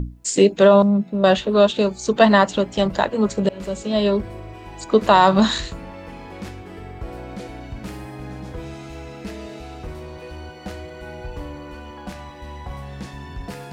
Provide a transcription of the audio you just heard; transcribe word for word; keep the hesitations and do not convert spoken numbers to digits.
Se pronto, eu acho que eu gosto que o Supernatural tinha um bocado de música deles assim, aí eu escutava.